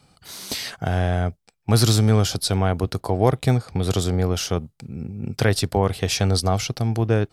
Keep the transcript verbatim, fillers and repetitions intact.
Ми зрозуміли, що це має бути коворкінг, ми зрозуміли, що третій поверх я ще не знав, що там буде,